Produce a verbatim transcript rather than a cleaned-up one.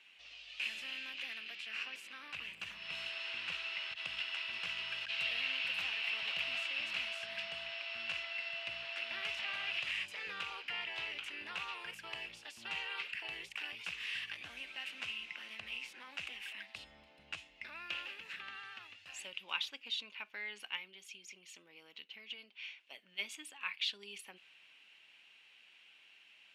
Hands are in my denim, but your heart's not with them. Tearing at the thought of all the pieces missing. And I try to know better, to know it's worse. I swear I'm cursed, cause I know you're bad for me, but it makes no difference. So to wash the cushion covers, I'm just using some regular detergent, but this is actually some